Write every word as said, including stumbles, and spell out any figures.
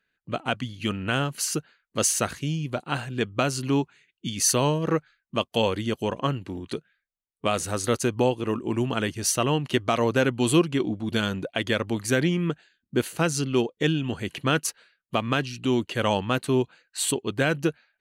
و ابی النفس و سخی و اهل بذل و ایثار و قاری قرآن بود و از حضرت باقرالعلوم علیه السلام که برادر بزرگ او بودند اگر بگذریم به فضل و علم و حکمت و مجد و کرامت و سعدد